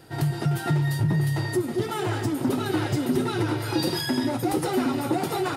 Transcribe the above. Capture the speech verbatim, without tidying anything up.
Gimana, gimana, gimana? Motor sana, motor sana.